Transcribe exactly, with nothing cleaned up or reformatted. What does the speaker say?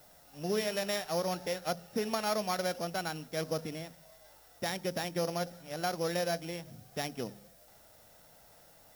ಮೂವಿಯಲ್ಲೇ ಅವರು ಒಂದು ಹತ್ತು ಸಿನಿಮಾನಾರು ಮಾಡಬೇಕು ಅಂತ ನಾನು ಕೇಳ್ಕೊತೀನಿ. Thank you thank you very much. ಎಲ್ಲರಿಗೂ ಒಳ್ಳೇದಾಗಲಿ. Thank you.